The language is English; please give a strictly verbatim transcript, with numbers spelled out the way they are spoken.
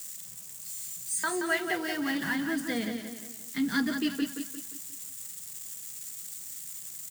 Some went away while I was there, and other people